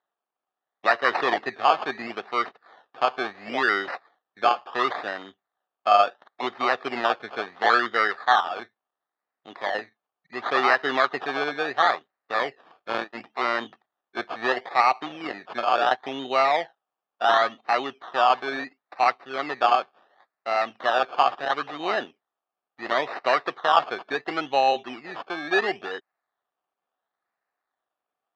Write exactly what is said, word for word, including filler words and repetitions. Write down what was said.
like I said, it could possibly be the first couple of years that person, uh, if the equity markets are very, very high, okay, let's say the equity markets are very, very high, okay, and, and it's real choppy and it's not acting well, um, I would probably talk to them about um, dollar cost averaging in. You know, start the process, get them involved at least a little bit